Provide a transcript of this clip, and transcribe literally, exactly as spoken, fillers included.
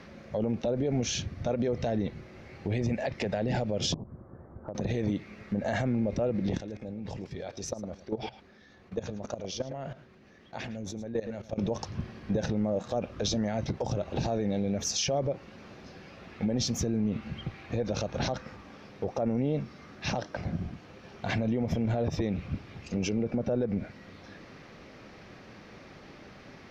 علوم التربية مش تربية وتعليم، وهذه نأكد عليها برشا، خاطر هذه من أهم المطالب اللي خلتنا ندخلوا في اعتصام مفتوح داخل مقر الجامعة، احنا وزملائنا فرد وقت داخل مقر الجامعات الأخرى الحاضنة لنفس الشعبة، ومانيش مسلمين. هذا خاطر حق وقانونيا حقنا. احنا اليوم في النهار الثاني من جملة مطالبنا